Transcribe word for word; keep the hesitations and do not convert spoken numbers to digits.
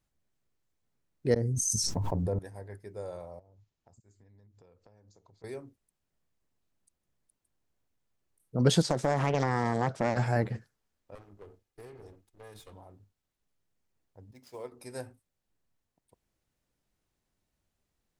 جاهز. محضر لي حاجة كده، حسسني إن أنت فاهم ثقافيا. يا باشا اسأل في أي حاجة، أنا معاك في أي حاجة. أفضل جامد، ماشي يا معلم. هديك سؤال كده.